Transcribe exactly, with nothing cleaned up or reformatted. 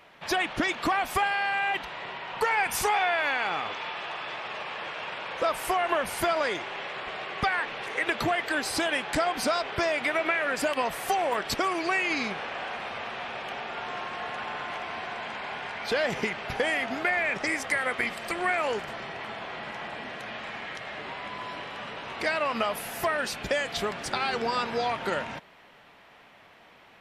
J P Crawford, grand slam! The former Philly back into Quaker City comes up big, and the Mariners have a four two lead. J P, man, he's got to be thrilled. Got on the first pitch from Taijuan Walker.